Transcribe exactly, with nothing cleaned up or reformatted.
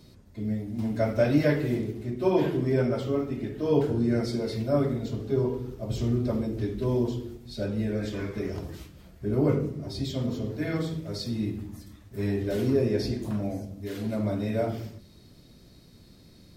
que me, me encantaría que, que todos tuvieran la suerte y que todos pudieran ser asignados y que en el sorteo absolutamente todos salieran sorteados. Pero bueno, así son los sorteos, así eh, la vida y así es como de alguna manera